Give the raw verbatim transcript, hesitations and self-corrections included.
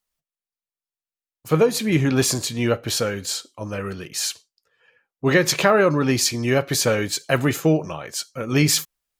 For those of you who listen to new episodes on their release, we're going to carry on releasing new episodes every fortnight, at least